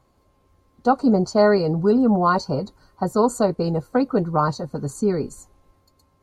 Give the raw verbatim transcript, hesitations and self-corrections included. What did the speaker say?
Documentarian William Whitehead has also been a frequent writer for the series.